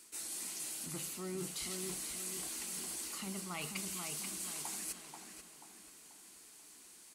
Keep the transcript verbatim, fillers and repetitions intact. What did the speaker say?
the fruit, kind of like, kind of like, kind of like